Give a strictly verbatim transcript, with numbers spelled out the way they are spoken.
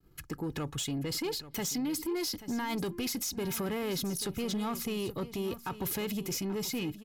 τρόπου σύνδεσης. Θα συνέστηνες να εντοπίσει τις συμπεριφορές με τις οποίες νιώθει ότι αποφεύγει τη σύνδεση.